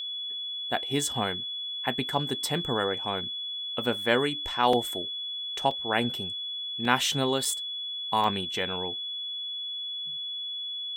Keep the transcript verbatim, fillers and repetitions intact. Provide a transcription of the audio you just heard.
that his home had become the temporary home of a very powerful, top-ranking nationalist army general.